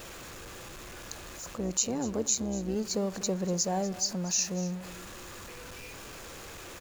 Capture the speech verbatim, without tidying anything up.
включи обычные видео где врезаются машины